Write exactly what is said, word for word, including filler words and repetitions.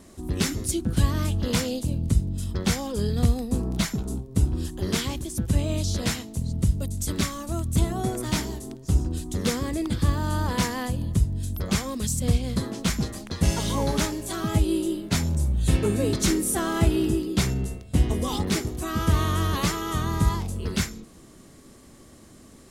to cry all alone. Life is precious, but tomorrow tells us to run and hide from ourselves. I hold on tight, reach inside, I walk with pride.